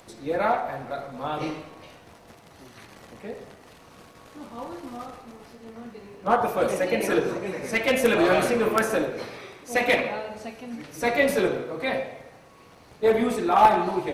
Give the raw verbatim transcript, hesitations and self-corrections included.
Era and Mark. Okay? So how is Mark not, not the first, second syllable. Second syllable, you are using the first syllable. Second. Uh, second. Second syllable, okay? They have used la and lu here.